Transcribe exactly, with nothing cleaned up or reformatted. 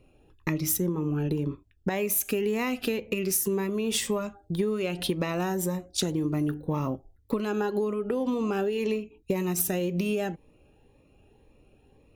alisema mwalimu. Baiskeli yake ilisimamishwa juu ya kibaraza cha nyumbani kwao. Kuna magurudumu mawili yanasaidia